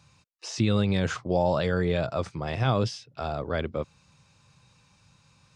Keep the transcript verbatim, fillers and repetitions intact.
ceiling-ish wall area of my house, uh, right above